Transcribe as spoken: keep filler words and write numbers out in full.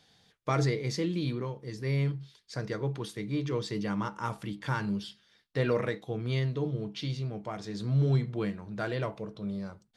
Parce, ese libro es de Santiago Posteguillo, se llama Africanus. Te lo recomiendo muchísimo, parce, es muy bueno. Dale la oportunidad.